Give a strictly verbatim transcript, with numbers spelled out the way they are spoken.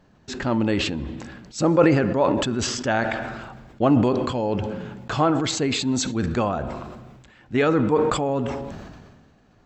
This combination. Somebody had brought into the stack one book called Conversations with God, the other book called